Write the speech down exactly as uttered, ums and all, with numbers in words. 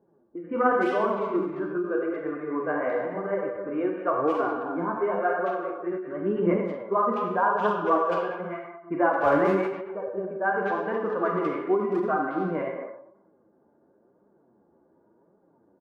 इसके बाद एक और चीज जो बिजनेस शुरू करने में जरूरी होता है वो है एक्सपीरियंस का होना। यहाँ पे अगर आपके पास एक्सपीरियंस नहीं है तो आप इस किताब का शुरुआत कर सकते हैं। किताब पढ़ने में, इस किताब के कॉन्सेप्ट को समझने में कोई भी नुकसान नहीं है।